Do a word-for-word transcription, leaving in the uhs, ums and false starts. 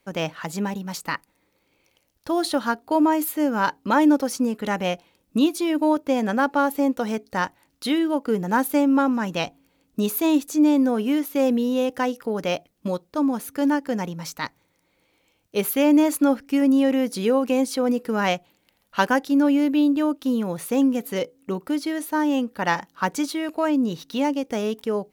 で始まりました。当初発行枚数は前の年に比べ にじゅうごてんななパーセント 減ったじゅうおくななせんまんまいで、にせんななねんの郵政民営化以降で最も少なくなりました。エスエヌエス の普及による需要減少に加え、はがきの郵便料金を先月ろくじゅうさんえんからはちじゅうごえんに引き上げた影響を